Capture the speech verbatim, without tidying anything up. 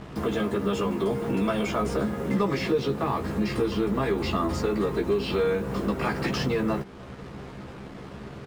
Niespodziankę dla rządu. Mają szansę? No myślę, że tak. Myślę, że mają szansę, dlatego że no praktycznie na